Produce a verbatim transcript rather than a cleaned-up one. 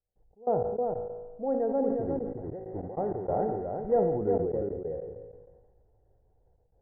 মই নাজানিছিলোঁ তোমাৰ ল'ৰাৰ বিয়া হ'বলৈ গৈ আছে।